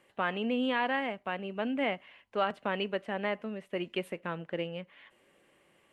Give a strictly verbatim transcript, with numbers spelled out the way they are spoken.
पानी नहीं आ रहा है, पानी बंद है, तो आज पानी बचाना है तो हम इस तरीके से काम करेंगे।